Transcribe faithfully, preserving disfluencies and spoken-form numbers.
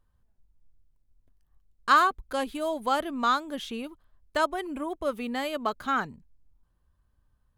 આપ કહ્યો વર માંગ શિવ, તબ નૃપ વિનય બખાન.